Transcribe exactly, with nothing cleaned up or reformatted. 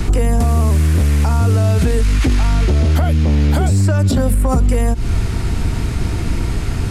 fucking hoe. I love it. Hey, hey. You're such a fucking